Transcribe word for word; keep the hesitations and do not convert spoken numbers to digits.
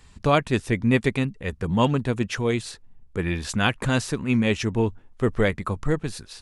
Thought is significant at the moment of a choice, but it is not constantly measurable for practical purposes.